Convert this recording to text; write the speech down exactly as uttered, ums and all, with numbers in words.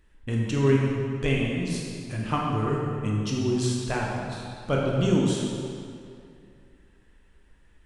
enduring pains and hunger in Jewish times. But the news